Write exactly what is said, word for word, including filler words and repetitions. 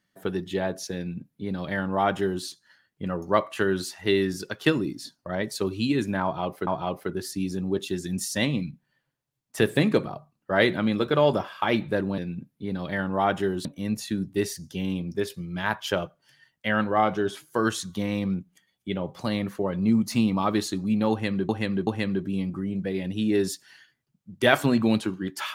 for the Jets, and, you know, Aaron Rodgers, you know, ruptures his Achilles, right? So he is now out for out for the season, which is insane to think about, right? I mean, look at all the hype that when, you know, Aaron Rodgers into this game, this matchup, Aaron Rodgers' first game, you know, playing for a new team. Obviously, we know him to him to him to be in Green Bay, and he is definitely going to retire